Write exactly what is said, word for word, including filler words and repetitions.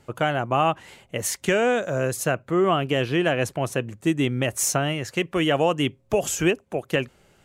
avocats à la barre, est-ce que euh, ça peut engager la responsabilité des médecins? Est-ce qu'il peut y avoir des poursuites pour quelqu'un